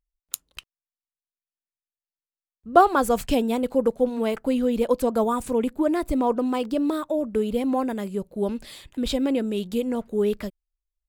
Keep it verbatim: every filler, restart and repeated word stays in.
Bomas of Kenya ni kundu kumwe kuihuire utonga wa bururi kuona ati maundu maingi ma unduire monanagio kuo na micemanio mingi no kuika